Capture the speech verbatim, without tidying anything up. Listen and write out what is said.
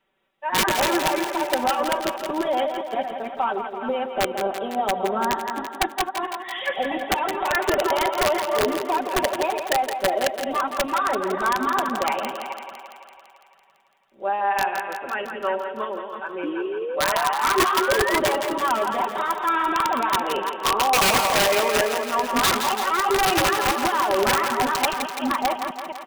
Everybody talking about number two is that's the Carly Smith and the L Blunt. And you talk about the ancestor, you talk to the ancestor, it's not for mine, my mountain day. Wow, somebody who don't smoke. I mean, wow. I know people that smoke. That's how I found out about it. Oh, okay. I don't know. I don't know. Well, my ex, my ex.